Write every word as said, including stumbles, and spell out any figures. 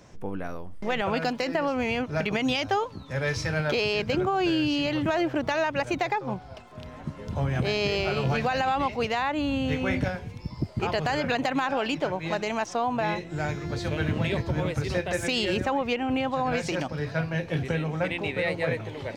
poblado. Bueno, muy contenta por mi primer nieto que tengo y él va a disfrutar la placita acá. Eh, igual la vamos a cuidar y, y tratar de plantar más arbolitos para tener más sombra. Sí, estamos bien unidos como vecinos. ¿Tienen ideas ya de este lugar?